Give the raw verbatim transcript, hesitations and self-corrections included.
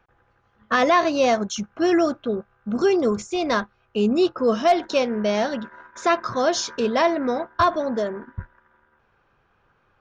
À l'arrière du peloton, Bruno Senna et Nico Hülkenberg s'accrochent et l'Allemand abandonne.